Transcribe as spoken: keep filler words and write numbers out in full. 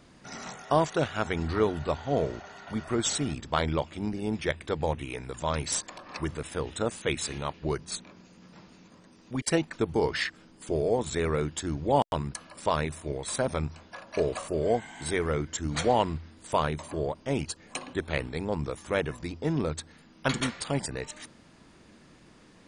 After having drilled the hole, we proceed by locking the injector body in the vise, with the filter facing upwards. We take the bush four zero two one five four seven or four zero two one five four eight, depending on the thread of the inlet, and we tighten it.